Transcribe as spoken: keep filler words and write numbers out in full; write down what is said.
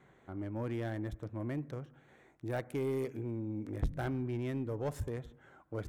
la memoria en estos momentos, ya que mmm, están viniendo voces o